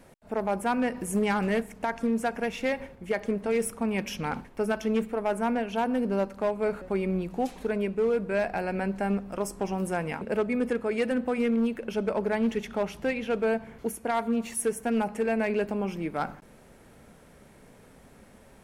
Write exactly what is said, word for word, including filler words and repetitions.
Wprowadzamy zmiany w takim zakresie, w jakim to jest konieczne. To znaczy nie wprowadzamy żadnych dodatkowych pojemników, które nie byłyby elementem rozporządzenia. Robimy tylko jeden pojemnik, żeby ograniczyć koszty i żeby usprawnić system na tyle, na ile to możliwe.